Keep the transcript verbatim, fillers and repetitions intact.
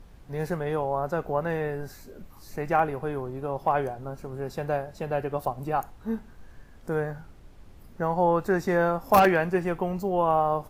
肯定是没有啊，在国内谁家里会有一个花园呢？是不是？现在现在这个房价，对，然后这些花园这些工作啊，